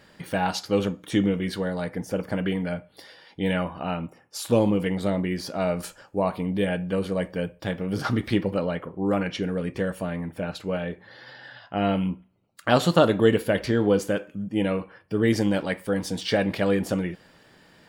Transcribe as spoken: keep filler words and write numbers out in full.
fast. Those are two movies where, like, instead of kind of being the, you know, um, slow-moving zombies of Walking Dead, those are like the type of zombie people that like run at you in a really terrifying and fast way. Um, I also thought a great effect here was that, you know, the reason that, like, for instance, Chad and Kelly and some of these